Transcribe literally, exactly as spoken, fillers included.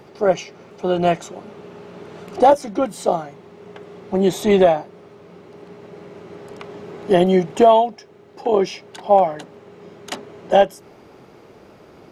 fresh for the next one. That's a good sign when you see that. And you don't push hard. That's